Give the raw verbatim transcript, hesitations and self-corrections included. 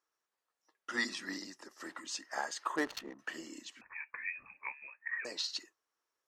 Please read the frequently asked question page. Question.